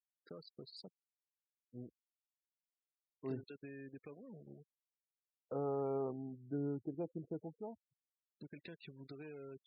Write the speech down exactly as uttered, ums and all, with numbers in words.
Ça, c'est pas ça. Oui. Oui. T'as des, des pas bons ou... Euh, de quelqu'un qui me fait confiance? De quelqu'un qui voudrait, euh,